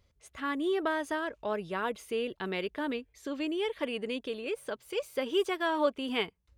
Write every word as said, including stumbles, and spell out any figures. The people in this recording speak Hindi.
स्थानीय बाजार और यार्ड सेल अमेरिका में सूवेनिर खरीदने के लिए सबसे सही जगह होती हैं।